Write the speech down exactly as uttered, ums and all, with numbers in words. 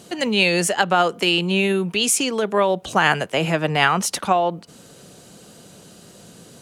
In the news about the new B C Liberal plan that they have announced called